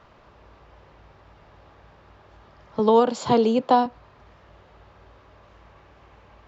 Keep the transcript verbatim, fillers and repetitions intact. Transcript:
лор салита